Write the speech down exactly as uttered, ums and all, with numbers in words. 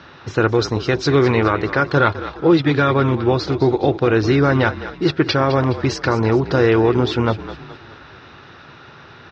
Ministar Bosne i Hercegovine Vlade Katara o izbjegavanju dvostrukog oporezivanja i sprječavanju fiskalne utaje u odnosu na